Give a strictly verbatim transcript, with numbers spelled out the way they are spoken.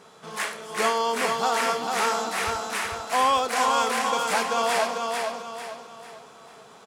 یا محمد عالم به فدا